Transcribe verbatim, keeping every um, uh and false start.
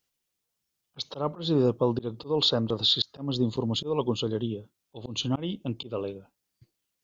Estarà presidida pel director del Centre de Sistemes d'Informació de la Conselleria, o funcionari en qui delegue.